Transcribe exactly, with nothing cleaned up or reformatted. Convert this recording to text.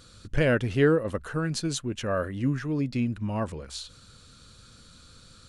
Prepare to hear of occurrences which are usually deemed marvelous.